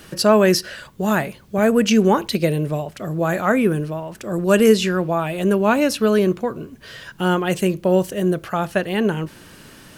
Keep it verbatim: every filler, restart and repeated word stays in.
It's always, why? Why would you want to get involved? Or why are you involved? Or what is your why? And the why is really important, um, I think, both in the profit and non.